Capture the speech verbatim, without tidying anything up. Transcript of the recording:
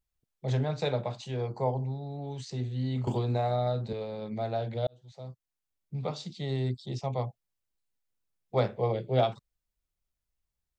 Moi, j'aime bien, tu sais, la partie euh, Cordoue, Séville, Grenade, euh, Malaga, tout ça. Une partie qui est, qui est sympa. Ouais, ouais, ouais, ouais. Après,